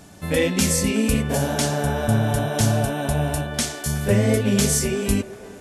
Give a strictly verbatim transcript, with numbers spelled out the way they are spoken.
Felicidad, felicidad.